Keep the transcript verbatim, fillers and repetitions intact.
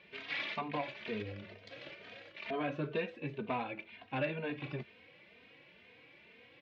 Unboxing. Alright, so this is the bag. I don't even know if you can...